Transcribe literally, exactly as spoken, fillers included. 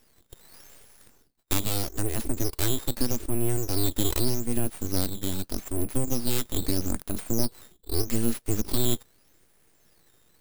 Aber dann erst mit dem einen zu telefonieren, dann mit dem anderen wieder zu sagen, der hat das so und so gesagt und der sagt das so. Und dieses, diese